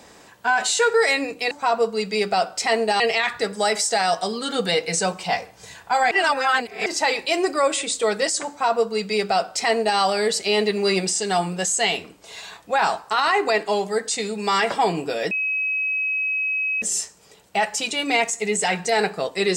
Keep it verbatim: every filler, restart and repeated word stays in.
Uh, sugar in, in probably be about ten dollars. An active lifestyle, a little bit is okay. All right, and I want to tell you, in the grocery store, this will probably be about ten dollars, and in Williams-Sonoma the same. Well, I went over to my Home Goods at T J Maxx. It is identical. It is